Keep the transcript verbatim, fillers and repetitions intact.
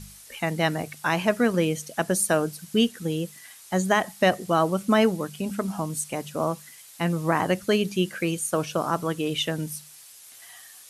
pandemic, I have released episodes weekly as that fit well with my working from home schedule and radically decreased social obligations.